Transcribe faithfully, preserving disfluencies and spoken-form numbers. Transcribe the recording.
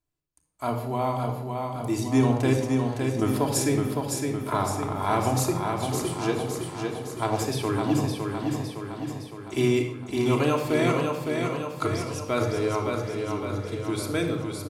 Avoir, avoir, avoir des idées en tête, idées en tête, me forcer, me forcer, me forcer à, à avancer, à avancer, sujet, sur le sujet, avancer sur le livre, sur le livre, sur le livre, et, et ne rien faire, rien faire, comme ce qui se passe d'ailleurs, d'ailleurs, quelques semaines,